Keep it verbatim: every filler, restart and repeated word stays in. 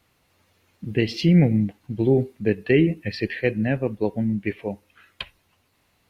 The Simoom blew that day as it had never blown before.